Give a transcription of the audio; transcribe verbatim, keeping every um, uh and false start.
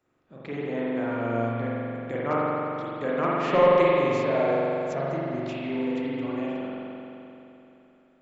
Okay, then uh, the, the not the not short thing is uh, something which you actually don't have.